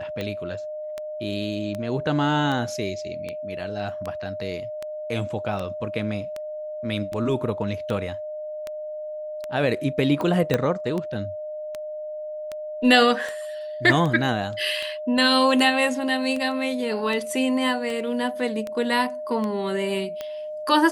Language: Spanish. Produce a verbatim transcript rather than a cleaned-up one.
las películas. Y me gusta más, sí, sí, mi- mirarlas bastante enfocado, porque me, me involucro con la historia. A ver, ¿y películas de terror te gustan? No, No, nada. no, una vez una amiga me llevó al cine a ver una película como de cosas